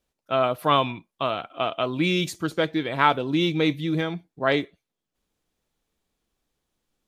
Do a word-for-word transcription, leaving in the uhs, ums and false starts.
uh, from uh, a, a league's perspective and how the league may view him, right?